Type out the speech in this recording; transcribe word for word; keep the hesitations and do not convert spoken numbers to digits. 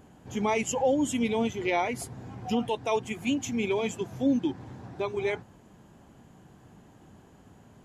de mais onze milhões de reais, de um total de vinte milhões do fundo da mulher